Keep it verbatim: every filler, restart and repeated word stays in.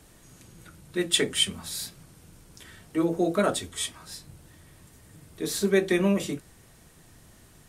でチェックします。両方からチェックします。で全ての引っ